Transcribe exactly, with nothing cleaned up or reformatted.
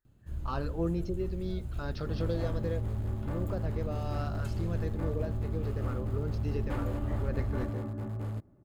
আর ওর নিচে দিয়ে তুমি আহ, ছোট ছোট যে আমাদের নৌকা থাকে বা স্টিমার থাকে, তুমি ওগুলা থেকেও যেতে পারো, লঞ্চ দিয়ে যেতে পারো ওগুলা দেখতে দেখতে।